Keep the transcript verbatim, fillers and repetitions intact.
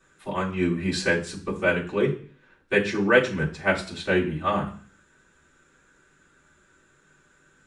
on you, he said sympathetically, that your regiment has to stay behind.